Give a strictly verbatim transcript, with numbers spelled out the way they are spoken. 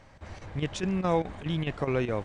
nieczynną linię kolejową.